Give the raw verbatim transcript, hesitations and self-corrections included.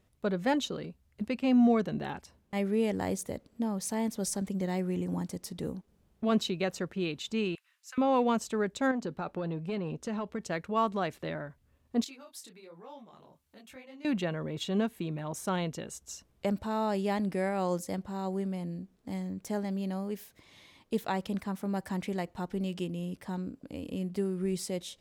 But eventually, it became more than that. I realized that, no, science was something that I really wanted to do. Once she gets her P H D, Samoa wants to return to Papua New Guinea to help protect wildlife there. And she hopes to be a role model and train a new generation of female scientists. Empower young girls, empower women, and tell them, you know, if if I can come from a country like Papua New Guinea, come and do research